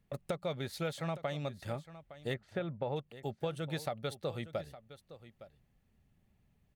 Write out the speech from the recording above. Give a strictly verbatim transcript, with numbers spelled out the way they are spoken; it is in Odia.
ପ୍ରତ୍ୟେକ ବିଶ୍ଳେଷଣ ପାଇଁ ମଧ୍ୟ ଏକ୍ସେଲ୍ ବହୁତ ଉପଯୋଗୀ ସାବ୍ୟସ୍ତ ହୋଇପାରେ।